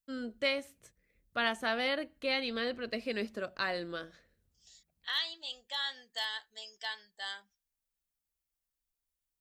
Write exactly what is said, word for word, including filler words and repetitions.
un test para saber qué animal protege nuestro alma. Ay, me encanta, me encanta.